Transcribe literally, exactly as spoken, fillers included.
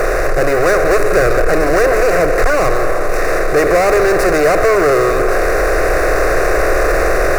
And he went with them. And when he had come, they brought him into the upper room